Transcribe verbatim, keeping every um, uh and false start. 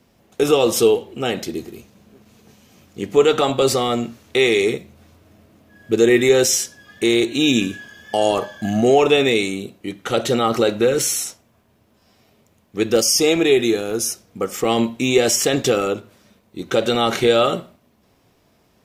is also ninety degree. You put a compass on A with the radius A E or more than A E, you cut an arc like this with the same radius, but from E as center, you cut an arc here